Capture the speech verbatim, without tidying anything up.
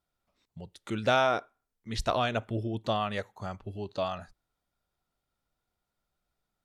Mutta kyllä tämä, mistä aina puhutaan ja koko ajan puhutaan,